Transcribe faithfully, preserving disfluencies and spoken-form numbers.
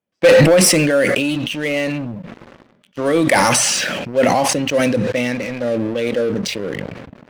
Boy singer Adrian Drogas would often join the band in their later material.